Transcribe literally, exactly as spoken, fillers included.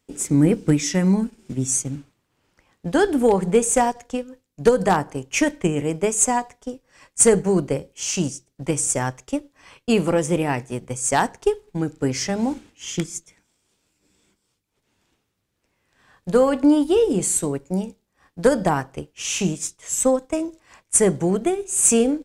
ми пишемо вісім. До двох десятків додати чотири десятки, це буде шість десятків, і в розряді десятків ми пишемо шість. До однієї сотні додати шість сотень, це буде сім